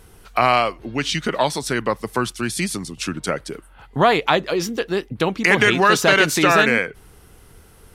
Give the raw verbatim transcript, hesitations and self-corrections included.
Uh, which you could also say about the first three seasons of True Detective. Right. I, isn't there, don't people hate the second season? Started.